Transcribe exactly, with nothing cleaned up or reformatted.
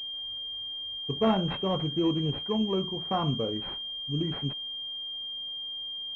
The band started building a strong local fan base, releasing